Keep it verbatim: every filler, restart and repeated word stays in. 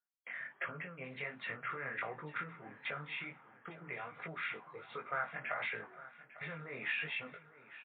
崇祯年间曾出任饶州知府、江西都梁副使和四川按察使，任内实行